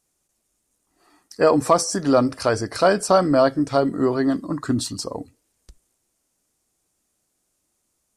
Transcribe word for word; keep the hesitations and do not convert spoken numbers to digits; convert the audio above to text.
Er umfasste die Landkreise Crailsheim, Mergentheim, Öhringen und Künzelsau.